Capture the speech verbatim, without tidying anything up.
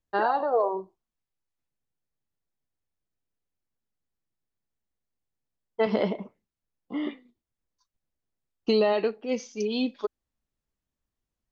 Claro. Claro que sí.